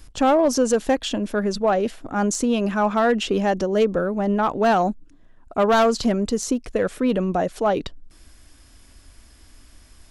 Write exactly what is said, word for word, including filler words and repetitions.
Charles's affection for his wife, on seeing how hard she had to labor when not well, aroused him to seek their freedom by flight.